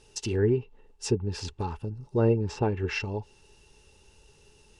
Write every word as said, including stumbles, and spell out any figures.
"Dearie," said Missus Boffin, laying aside her shawl.